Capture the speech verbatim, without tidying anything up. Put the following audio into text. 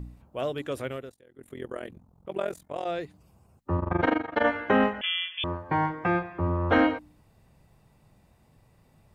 Well, because I know that they're good for your brain. God bless. Bye.